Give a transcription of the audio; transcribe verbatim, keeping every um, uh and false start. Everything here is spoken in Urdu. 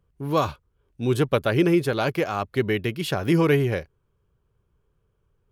واہ! مجھے پتہ ہی نہیں چلا کہ آپ کے بیٹے کی شادی ہو رہی ہے!